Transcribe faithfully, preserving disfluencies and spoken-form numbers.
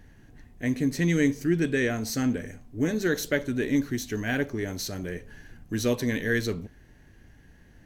And continuing through the day on Sunday, winds are expected to increase dramatically on Sunday, resulting in areas of